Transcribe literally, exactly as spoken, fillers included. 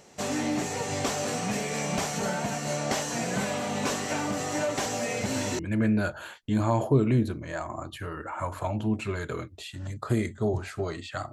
你们那边的银行汇率怎么样啊？就是还有房租之类的问题，你可以跟我说一下。